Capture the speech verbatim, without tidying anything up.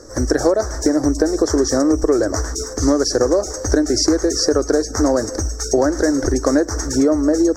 En tres horas tienes un técnico solucionando el problema. nueve cero dos, treinta y siete, cero tres, noventa o entra en riconet guion medio